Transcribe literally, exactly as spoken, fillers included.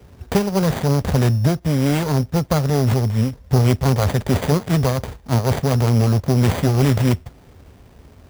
Quelle relation entre les deux pays on peut parler aujourd'hui? Pour répondre à cette question et d'autres, on reçoit dans nos locaux M. Olivier